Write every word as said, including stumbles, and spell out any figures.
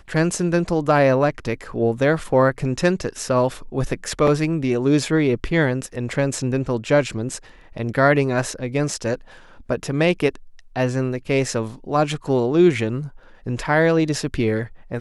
Transcendental dialectic will therefore content itself with exposing the illusory appearance in transcendental judgments and guarding us against it, but to make it, as in the case of logical illusion, entirely disappear and